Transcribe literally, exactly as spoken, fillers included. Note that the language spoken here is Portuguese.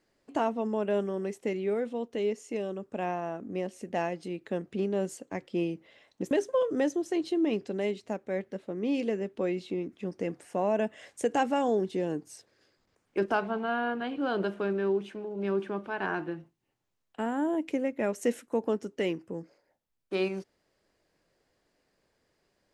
Estava morando no exterior, voltei esse ano para minha cidade, Campinas, aqui. Mas mesmo, mesmo sentimento, né? De estar perto da família, depois de, de um tempo fora. Você estava onde antes? Eu tava na, na Irlanda, foi meu último, minha última parada. Ah, que legal. Você ficou quanto tempo? Fiquei